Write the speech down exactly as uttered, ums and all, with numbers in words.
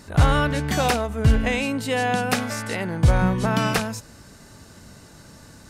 Undercover angel standing by my side.